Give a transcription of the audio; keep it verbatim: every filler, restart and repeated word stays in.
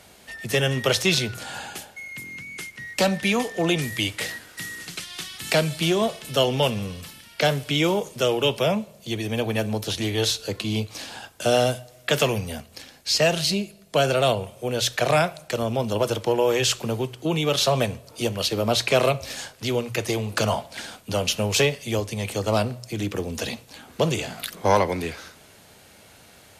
i tenen prestigi. Campió olímpic, campió del món, campió d'Europa, i evidentment ha guanyat moltes lligues aquí a Catalunya. Sergi Pedrerol, un esquerrà que en el món del waterpolo és conegut universalment, i amb la seva mà esquerra diuen que té un canó. Doncs no ho sé, jo el tinc aquí al davant i li preguntaré. Bon dia. Hola, bon dia.